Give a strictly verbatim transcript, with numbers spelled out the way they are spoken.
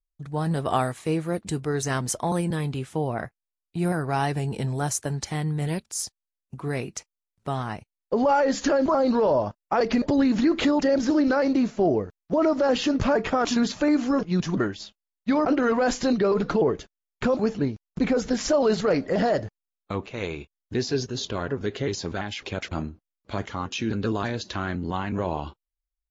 One of our favorite Duberzams Ollie ninety-four. You're arriving in less than ten minutes? Great. Bye. Elias Timeline Raw. I can't believe you killed Amzilly ninety-four, one of Ashen Pikachu's favorite YouTubers. You're under arrest and go to court. Come with me, because the cell is right ahead. Okay, this is the start of the case of Ash Ketchum, Pikachu and Elias Timeline Raw.